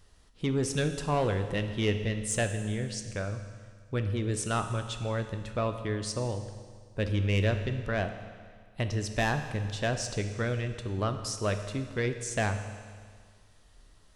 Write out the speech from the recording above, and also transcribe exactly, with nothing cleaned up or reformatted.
He was no taller than he had been seven years ago, when he was not much more than twelve years old, but he made up in breadth, and his back and chest had grown into lumps like two great sacks.